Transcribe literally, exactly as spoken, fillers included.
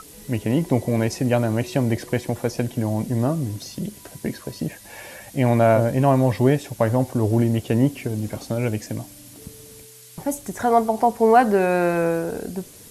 mécanique. Donc on a essayé de garder un maximum d'expressions faciales qui le rendent humain, même s'il est très peu expressif. Et on a énormément joué sur, par exemple, le roulé mécanique du personnage avec ses mains. En fait, c'était très important pour moi de, de